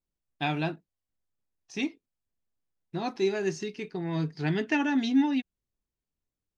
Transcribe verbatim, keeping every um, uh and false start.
Hablan, ¿sí? No, te iba a decir que como realmente ahora mismo